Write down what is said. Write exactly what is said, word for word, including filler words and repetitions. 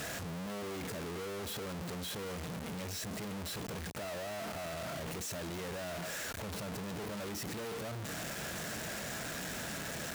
muy caluroso, entonces en ese sentido no se prestaba a, a que saliera constantemente con la bicicleta.